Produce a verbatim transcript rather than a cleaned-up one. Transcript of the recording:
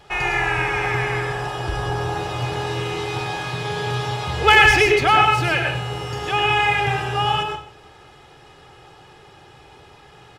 Thompson!